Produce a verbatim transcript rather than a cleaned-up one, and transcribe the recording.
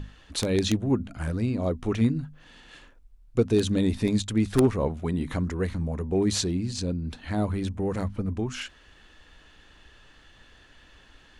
Say as you would, Ailey, I put in. But there's many things to be thought of when you come to reckon what a boy sees and how he's brought up in the bush.